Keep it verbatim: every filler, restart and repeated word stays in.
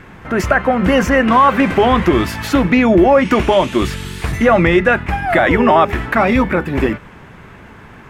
Está com dezenove pontos, subiu oito pontos. E Almeida caiu nove. Caiu para trinta e